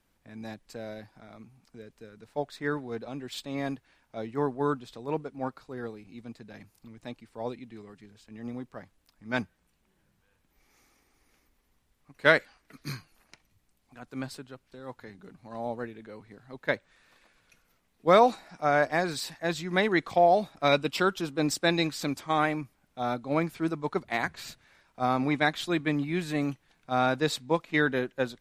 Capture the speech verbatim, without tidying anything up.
and that uh, um, that uh, the folks here would understand uh, your word just a little bit more clearly even today. And we thank you for all that you do, Lord Jesus. In your name we pray. Amen. Okay. Got the message up there? Okay, good. We're all ready to go here. Okay. Well, uh, as as you may recall, uh, the church has been spending some time uh, going through the book of Acts. Um, we've actually been using uh, this book here to, as